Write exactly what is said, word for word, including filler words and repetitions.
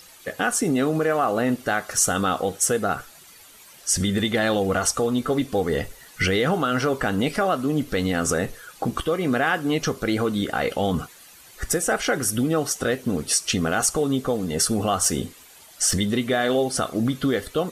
že asi neumrela len tak sama od seba. Svidrigailov Raskolníkovi povie, že jeho manželka nechala Duni peniaze, ku ktorým rád niečo prihodí aj on. Chce sa však s Duňou stretnúť, s čím Raskolníkov nesúhlasí. Svidrigailov sa ubytuje v tom